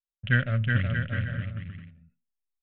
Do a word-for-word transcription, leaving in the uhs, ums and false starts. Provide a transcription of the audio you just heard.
Enter, enter, enter, enter.